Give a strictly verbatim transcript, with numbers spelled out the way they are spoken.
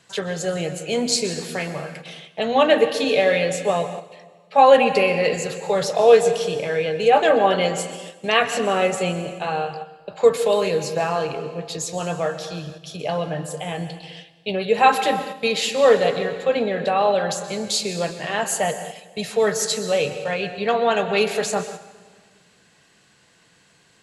resilience into the framework. And one of the key areas, well, quality data is of course always a key area. The other one is maximizing uh, the portfolio's value, which is one of our key key elements. And you know, you have to be sure that you're putting your dollars into an asset before it's too late, right? You don't want to wait for something